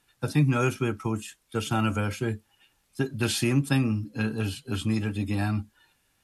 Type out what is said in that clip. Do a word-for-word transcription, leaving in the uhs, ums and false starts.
I think now as we approach this anniversary, the, the same thing is, is needed again.